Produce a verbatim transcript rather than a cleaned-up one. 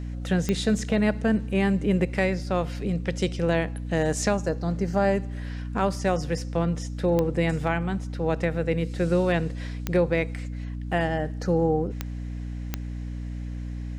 transitions can happen, and in the case of, in particular, uh, cells that don't divide, how cells respond to the environment, to whatever they need to do, and go back uh, to